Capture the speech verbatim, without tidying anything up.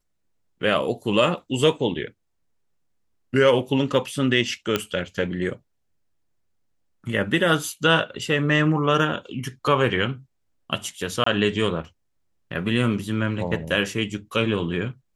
veya okula uzak oluyor. Veya okulun kapısını değişik göstertebiliyor. Ya biraz da şey memurlara cukka veriyorsun. Açıkçası hallediyorlar. Ya biliyorum bizim memlekette Hmm. her şey cukkayla oluyor.